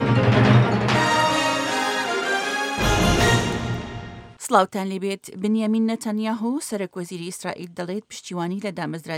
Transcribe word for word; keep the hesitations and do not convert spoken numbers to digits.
سلااوان لێبێت بنیامین نەتەنیاهو سەرۆکوەزیری ئیسرائیل دەڵێت پشتیوانی لە دامەزراندنی